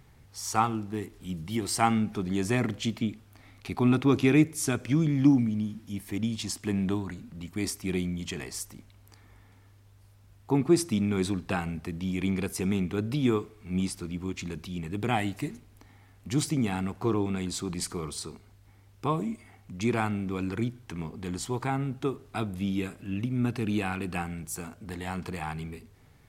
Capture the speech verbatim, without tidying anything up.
Salve, Iddio santo degli eserciti, che con la tua chiarezza più illumini i felici splendori di questi regni celesti. Con quest'inno esultante di ringraziamento a Dio, misto di voci latine ed ebraiche, Giustiniano corona il suo discorso. Poi, girando al ritmo del suo canto, avvia l'immateriale danza delle altre anime,